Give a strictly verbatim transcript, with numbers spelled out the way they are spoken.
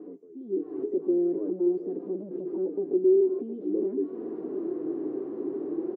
Sí, se puede ver como ser político o como un activista.